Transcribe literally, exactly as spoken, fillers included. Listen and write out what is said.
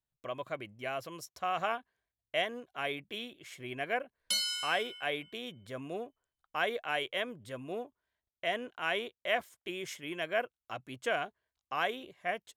प्रमुखविद्यासंस्थाः N I T Srinagar, I I T Jammu, I I am Jammu, N I F T Srinagar अपि च I H